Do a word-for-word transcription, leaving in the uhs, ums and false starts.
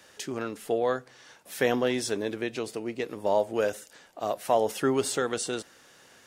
two hundred four families and individuals that we get involved with uh, follow through with services.